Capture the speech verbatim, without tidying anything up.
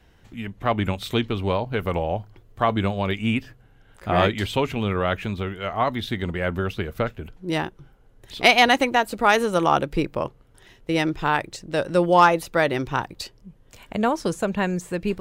You probably don't sleep as well, if at all. Probably don't want to eat. Uh, your social interactions are obviously going to be adversely affected. Yeah. So. And, and I think that surprises a lot of people, the impact, the, the widespread impact. And also sometimes the people